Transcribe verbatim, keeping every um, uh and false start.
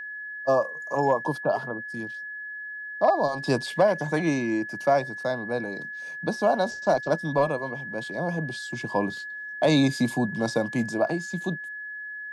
اه هو كفتة احلى بكتير. اه ما انت هتشبعي تحتاجي تدفعي تدفعي مبالغ يعني. بس بقى انا اصلا اكلات من بره ما بحبهاش يعني، ما بحبش السوشي خالص. اي سي فود مثلا، بيتزا بقى، اي سي فود